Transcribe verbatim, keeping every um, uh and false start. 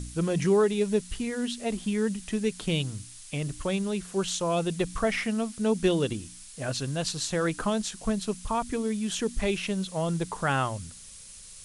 The majority of the peers adhered to the king, and plainly foresaw the depression of nobility as a necessary consequence of popular usurpations on the crown.